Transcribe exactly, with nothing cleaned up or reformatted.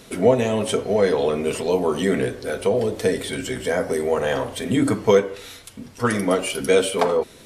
One ounce of oil in this lower unit, that's all it takes is exactly one ounce. And you could put pretty much the best oil